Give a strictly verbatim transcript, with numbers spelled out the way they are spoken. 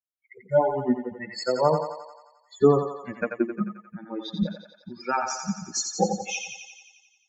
Когда он это нарисовал, все это было, на мой взгляд, ужасно беспомощно.